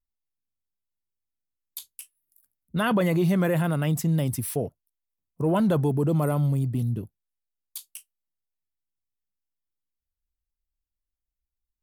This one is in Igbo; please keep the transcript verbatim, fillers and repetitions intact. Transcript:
N'agbanyeghị ihe mere ha na nineteen ninety-four, Rwanda bụ obodo mara mma ibi ndụ.